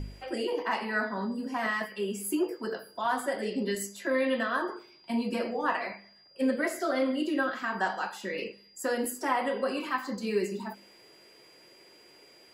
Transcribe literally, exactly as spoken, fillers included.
At your home, you have a sink with a faucet that you can just turn a knob and you get water. In the Bristol Inn, we do not have that luxury. So instead, what you'd have to do is you'd have